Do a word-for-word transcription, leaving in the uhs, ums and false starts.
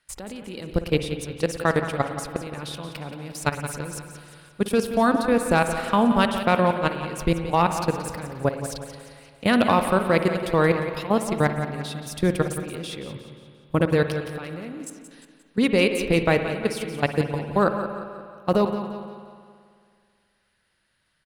studied the implications of discarded drugs for the National Academy of Sciences, which was formed to assess how much federal money is being lost to this kind of waste, and offer regulatory and policy recommendations to address the issue. One of their key findings? Rebates paid by the industry likely won't work, although